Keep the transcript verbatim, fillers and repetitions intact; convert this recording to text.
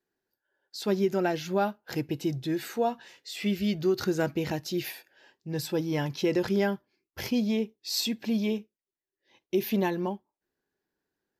Soyez dans la joie, répétez deux fois, suivi d'autres impératifs. Ne soyez inquiets de rien, priez, suppliez. Et finalement,